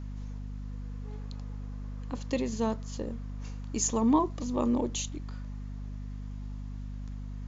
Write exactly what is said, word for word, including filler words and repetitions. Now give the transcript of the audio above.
авторизация и сломал позвоночник